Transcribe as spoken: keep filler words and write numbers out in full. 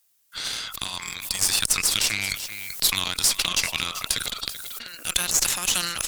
ähm, die sich jetzt inzwischen zu einer rein disziplinarischen Rolle entwickelt hat. Du hattest davor schon